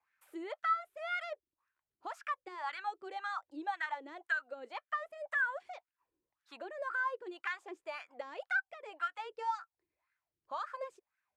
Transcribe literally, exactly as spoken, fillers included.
スーパーセール。欲しかったあれもこれも今ならなんと ごじゅっパーセント オフ。日頃のご愛顧に感謝して大特価でご提供。お話